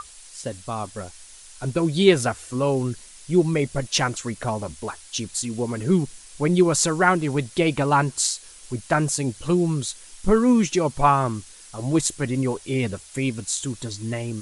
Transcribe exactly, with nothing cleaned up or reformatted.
said Barbara, and though years have flown, you may perchance recall the black gypsy woman who, when you were surrounded with gay gallants, with dancing plumes, perused your palm, and whispered in your ear the favoured suitor's name.